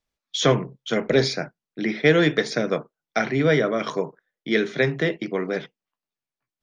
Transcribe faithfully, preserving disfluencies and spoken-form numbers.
Son, sorpresa, ligero y pesado, arriba y abajo, y el frente y volver.